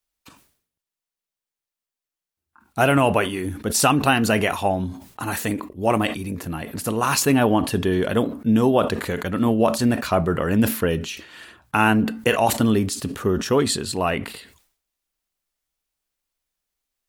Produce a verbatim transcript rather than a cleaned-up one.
I don't know about you, but sometimes I get home and I think, what am I eating tonight? It's the last thing I want to do. I don't know what to cook. I don't know what's in the cupboard or in the fridge. And it often leads to poor choices like